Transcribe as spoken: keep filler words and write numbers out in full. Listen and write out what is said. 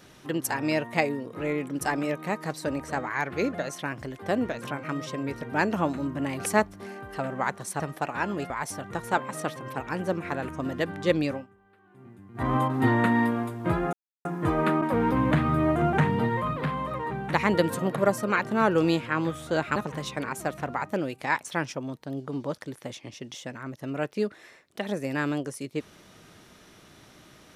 ድምጽ አሜሪካ ሬዲዮ ድምጽ አሜሪካ ካብሶኒክ ሰብ ዓርቢ ب22 ب25 ሜትር ባንድ ኸምኡን ብናይል ሳት ካብ ኣርባዕተ ሰዓት ፈርቃን ወይ ዓሰርተ ክሳብ ዓሰርተ ፈርቃን ዘመሓላልፎ መደብ ጀሚሩ دحين دمتكم كبرى سمعتنا لومي حاموس خلتاشحن عصر أربعة ويكا عشران شموتن جنبوت كلتاشحن شدشان عام تمرتيو تحرزينا من قصيتي